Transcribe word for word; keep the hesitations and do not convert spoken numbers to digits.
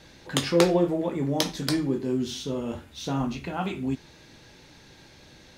Control over what you want to do with those uh, sounds. You can have it weak.